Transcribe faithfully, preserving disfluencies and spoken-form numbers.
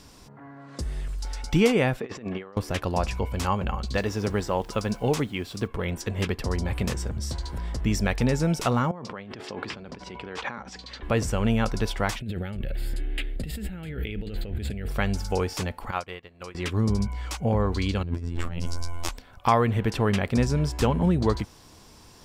D A F is a neuropsychological phenomenon that is as a result of an overuse of the brain's inhibitory mechanisms. These mechanisms allow our brain to focus on a particular task by zoning out the distractions around us. This is how you're able to focus on your friend's voice in a crowded and noisy room, or read on a busy train. Our inhibitory mechanisms don't only work